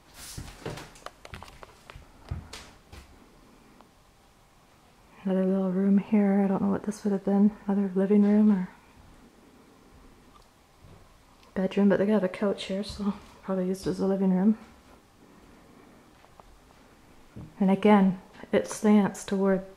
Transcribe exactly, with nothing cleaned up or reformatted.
Another little room here. I don't know what this would have been. Another living room or bedroom, but they got a couch here, so probably used as a living room. And again, it slants toward